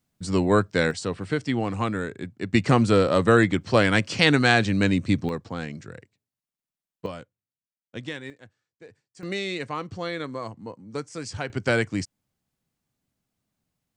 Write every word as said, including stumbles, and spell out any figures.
the work there. So for fifty-one hundred, it, it becomes a, a very good play. And I can't imagine many people are playing Drake. But again, it, to me, if I'm playing him, uh, let's just hypothetically